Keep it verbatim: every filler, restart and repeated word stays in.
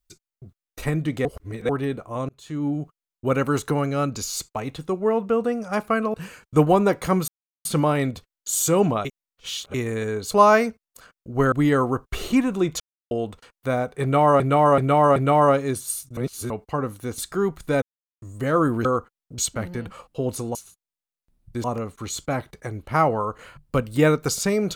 tend to get ported onto whatever's going on despite the world building, I find. The one that comes to mind so much is Fly, where we are repeatedly told that Inara, Inara, Inara, Inara is, you know, part of this group that very respected, mm-hmm. holds a lot, a lot of respect and power, but yet at the same